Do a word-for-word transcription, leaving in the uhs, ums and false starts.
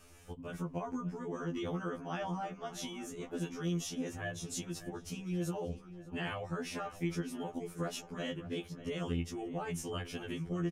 But for Barbara Brewer, the owner of Mile High Munchies, it was a dream she has had since she was fourteen years old. Now, her shop features local fresh bread baked daily to a wide selection of imported